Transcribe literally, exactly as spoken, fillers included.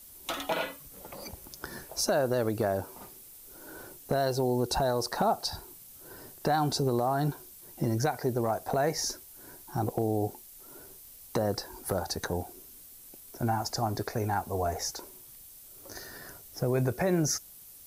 So there we go. There's all the tails cut down to the line in exactly the right place and all dead vertical. So now it's time to clean out the waste. So with the pins